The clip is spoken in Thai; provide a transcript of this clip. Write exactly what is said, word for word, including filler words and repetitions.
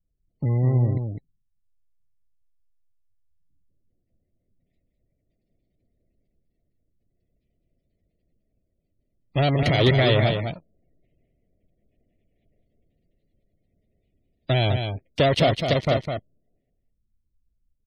อืมอ่ามันขายยังไงครับอ่าแก้วช็อตแก้วช็อต